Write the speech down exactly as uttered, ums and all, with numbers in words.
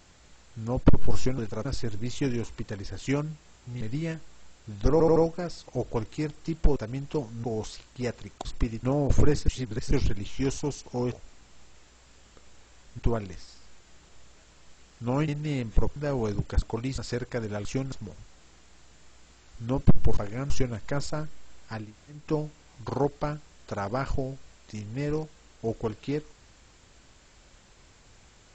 No proporciona de servicio de hospitalización, minería, drogas o cualquier tipo de tratamiento no psiquiátrico. No ofrece servicios religiosos o espirituales. No tiene en propaganda o educación acerca del alcoholismo. No proporciona casa, alimento, ropa, trabajo, dinero o cualquier